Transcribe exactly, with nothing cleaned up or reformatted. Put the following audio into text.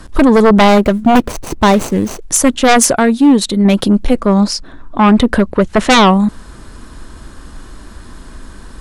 Put a little bag of mixed spices, such as are used in making pickles, on to cook with the fowl.